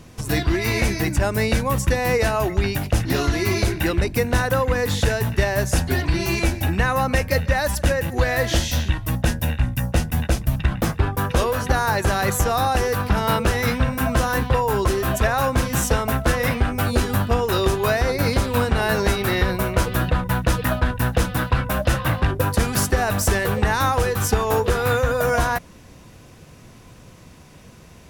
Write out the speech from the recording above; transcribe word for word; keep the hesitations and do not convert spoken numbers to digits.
They breathe, they tell me you won't stay a week. You'll leave, you'll make a night a wish, a desperate need. Now I'll make a desperate wish. Closed eyes, I saw it coming. Blindfolded, tell me something. You pull away when I lean in. Two steps and now it's over. I